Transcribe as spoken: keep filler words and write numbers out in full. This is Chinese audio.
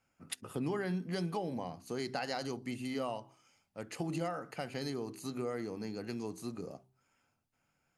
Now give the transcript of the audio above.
很多人认购嘛，所以大家就必须要呃抽签儿，看谁的有资格儿有那个认购资格。